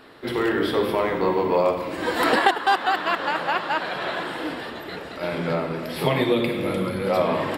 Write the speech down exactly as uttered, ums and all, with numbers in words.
Twitter, you're so funny, blah, blah, blah. and, um, so, funny looking, by the way. That's uh,